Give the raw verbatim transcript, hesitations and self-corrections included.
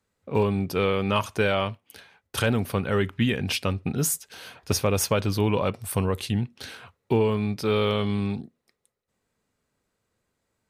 und äh, nach der Trennung von Eric B. entstanden ist. Das war das zweite Soloalbum von Rakim. Und ähm,